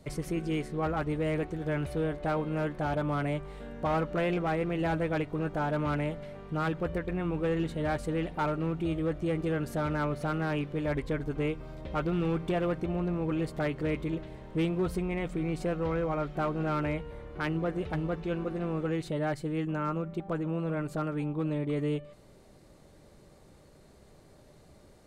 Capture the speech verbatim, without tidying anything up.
യശസ്വി ജയ്സ്വാൾ അതിവേഗത്തിൽ റൺസ് ഉയർത്താവുന്ന ഒരു താരമാണ്. പവർ പ്ലേയിൽ ഭയമില്ലാതെ കളിക്കുന്ന താരമാണ്. നാൽപ്പത്തെട്ടിന് മുകളിൽ ശരാശരിയിൽ അറുന്നൂറ്റി ഇരുപത്തിയഞ്ച് റൺസാണ് അവസാന ഐ പി എൽ അടിച്ചെടുത്തത്. അതും നൂറ്റി അറുപത്തി മൂന്ന് മുകളിൽ സ്ട്രൈക്ക് റേറ്റിൽ. റിങ്കു സിംഗിനെ ഫിനിഷർ റോളിൽ വളർത്താവുന്നതാണ്. അൻപത് അൻപത്തി ഒൻപതിന് മുകളിൽ ശരാശരിയിൽ നാനൂറ്റി പതിമൂന്ന് റൺസാണ് റിങ്കു നേടിയത്.